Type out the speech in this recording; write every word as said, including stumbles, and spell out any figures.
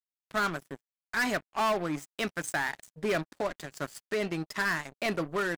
promises. I have always emphasized the importance of spending time in the Word